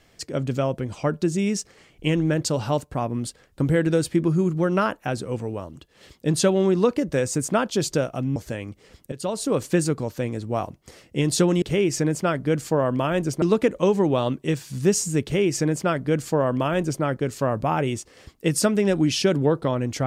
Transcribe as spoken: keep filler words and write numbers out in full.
of developing heart disease and mental health problems compared to those people who were not as overwhelmed. And so when we look at this, it's not just a, a mental thing, it's also a physical thing as well. And so when you case and it's not good for our minds, it's not, look at overwhelm. If this is the case and it's not good for our minds, it's not good for our bodies, it's something that we should work on and try